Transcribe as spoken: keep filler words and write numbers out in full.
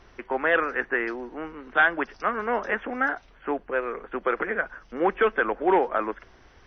comer este un sándwich. No, no, no, es una super super friega. Muchos, te lo juro, a los